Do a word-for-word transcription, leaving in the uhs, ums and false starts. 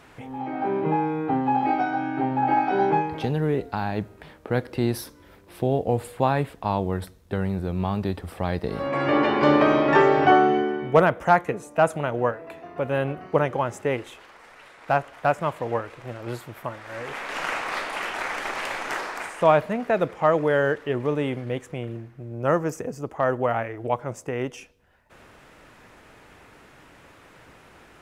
Generally, I practice four or five hours during the Monday to Friday. When I practice, that's when I work. But then when I go on stage, that, that's not for work, you know, it's just for fun, right? So I think that the part where it really makes me nervous is the part where I walk on stage